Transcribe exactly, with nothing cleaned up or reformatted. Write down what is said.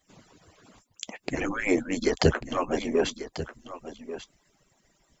Впервые видя так много звезд, так много звезд.